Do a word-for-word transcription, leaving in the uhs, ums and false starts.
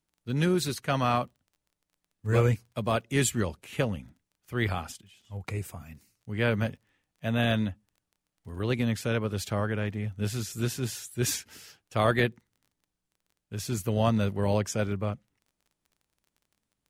The news has come out really about, about Israel killing three hostages. Okay, fine. We got to, and then we're really getting excited about this Target idea. This is this is this Target. This is the one that we're all excited about.